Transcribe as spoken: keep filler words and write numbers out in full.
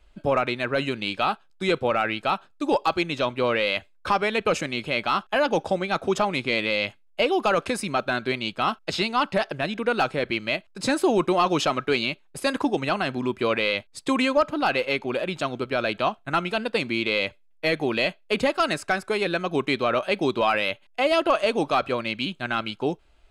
ပေါ်တာတွေနဲ့ rap ယူနေကသူ့ရဲ့ပေါ်တာတွေကသူ့ကိုအပေးနေကြောင်းပြောတယ်ခါပဲလက်ပျော်ရွှင်နေခဲ့ကအဲ့ဒါကိုခုံမင်းကခိုးချောင်းနေခဲ့တယ်အဲကိုကတော့ခစ်စီမှာတန်သွင်းနေကအရင်ကထက်အများကြီးတိုးတက်လာခဲ့ပြီးမြဲတချင်းဆိုကိုတွန်းအားကိုရှာမတွေ့ရင်အစင်တစ်ခုကိုမရောက်နိုင်ဘူးလို့ပြောတယ်စတူဒီယိုကထွက်လာတဲ့အဲကိုလည်းအဲ့ဒီကြောင်ကိုပြောပြလိုက်တော့နာနာမီကနှစ်သိမ့်ပေးတယ်အဲကိုလည်းအိတ်ထက်ကနေ Sky Square ရဲ့လက်မှတ်ကိုတွေ့သွားတော့အဲကိုသွားတယ်အဲရောက်တော့အဲကိုကပြောနေပြီးနာနာမီကို